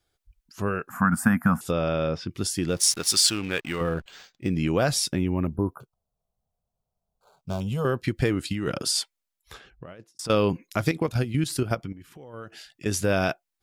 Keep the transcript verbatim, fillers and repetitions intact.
For for the sake of uh, simplicity, let's let's assume that you're in the U S and you want to book. Now in Europe, you pay with euros, right? So I think what used to happen before is that